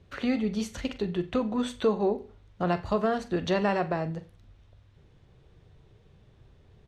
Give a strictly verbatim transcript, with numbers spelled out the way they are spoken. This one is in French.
chef-lieu du district de Toguz Toro dans la province de Jalalabad.